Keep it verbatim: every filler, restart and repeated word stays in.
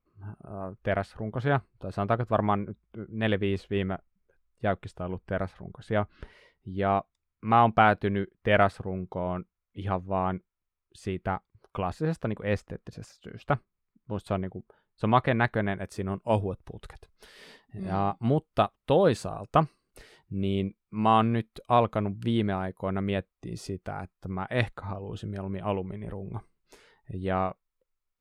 teräsrunkosia, tai sanotaanko, että varmaan neljä viisi viime jäykkistä on ollut teräsrunkosia, ja mä oon päätynyt teräsrunkoon ihan vaan siitä klassisesta niin kuin esteettisestä syystä. Musta se on, niin kuin, se on makeen näköinen, että siinä on ohuet putket. Mm. Ja, mutta toisaalta, niin mä oon nyt alkanut viime aikoina miettiä sitä, että mä ehkä haluaisin mieluummin alumiinirungo. Ja